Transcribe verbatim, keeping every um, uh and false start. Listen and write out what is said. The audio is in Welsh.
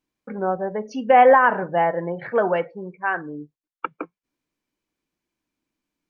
diwrnod oeddet ti fel arfer yn ei chlywed hi'n canu.